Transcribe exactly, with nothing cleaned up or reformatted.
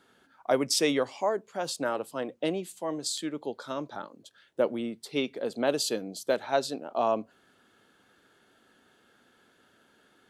I would say you're hard-pressed now to find any pharmaceutical compound that we take as medicines that hasn't um,